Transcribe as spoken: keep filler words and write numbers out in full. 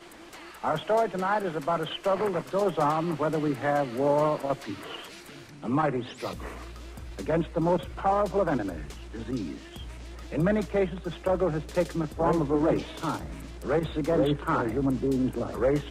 Our story tonight is about a struggle that goes on whether we have war or peace. A mighty struggle against the most powerful of enemies, disease. In many cases, the struggle has taken the form of a race, time. A race against race time, human beings' life. A race